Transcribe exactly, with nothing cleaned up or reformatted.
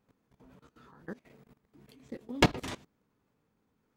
harder. It will.